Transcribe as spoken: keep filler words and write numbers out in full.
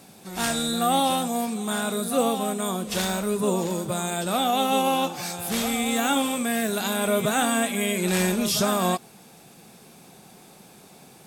اللهم ارزقنا كرب بلا في يوم الأربعين إن شاء